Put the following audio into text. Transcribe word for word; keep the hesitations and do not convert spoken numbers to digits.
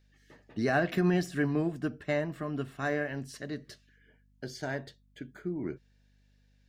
The alchemist removed the pan from the fire and set it aside to cool.